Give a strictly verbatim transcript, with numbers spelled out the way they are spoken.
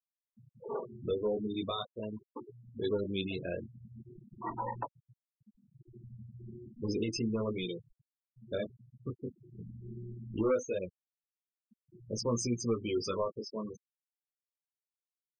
Big old meaty box end. Big old meaty head. It was eighteen millimeter. Okay? U S A. This one's seen some abuse. I bought this one